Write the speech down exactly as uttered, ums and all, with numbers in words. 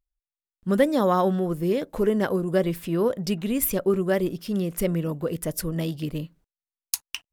Muthenya wa umuthi kuri na urugari biũ, degree cia urugari ikinyite mirongo itatu na igĩrĩ.